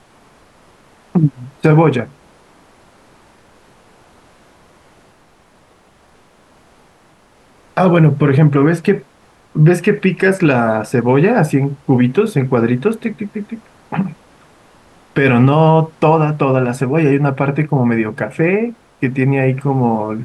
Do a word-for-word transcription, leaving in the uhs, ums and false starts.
Cebolla. Ah, bueno, por ejemplo, ¿ves que ves que picas la cebolla así en cubitos, en cuadritos? Tic, tic, tic, tic. Pero no toda, toda la cebolla. Hay una parte como medio café que tiene ahí como